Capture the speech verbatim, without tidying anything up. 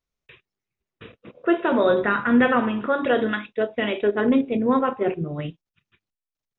Questa volta andavamo incontro ad una situazione totalmente nuova per noi.